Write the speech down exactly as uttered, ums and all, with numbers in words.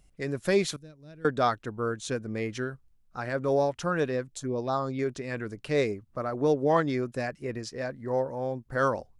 In the face of that letter, Doctor Bird, said the Major, I have no alternative to allowing you to enter the cave, but I will warn you that it is at your own peril.